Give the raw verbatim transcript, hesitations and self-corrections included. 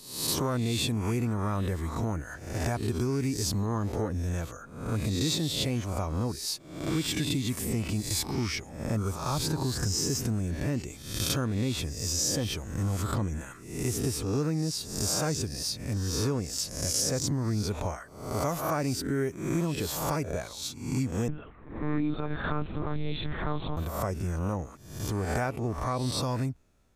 For our nation waiting around every corner, adaptability is more important than ever. When conditions change without notice, quick strategic thinking is crucial, and with obstacles consistently impending, determination is essential in overcoming them. It's this willingness, decisiveness, and resilience that sets Marines apart. With our fighting spirit, we don't just fight battles, we win them. Marines are the constant variation household to fight the unknown. Through adaptable problem solving,